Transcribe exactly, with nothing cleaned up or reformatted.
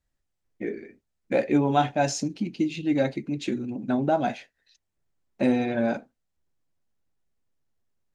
Eu, é, eu vou marcar assim que, que desligar aqui contigo. Não, não dá mais. É,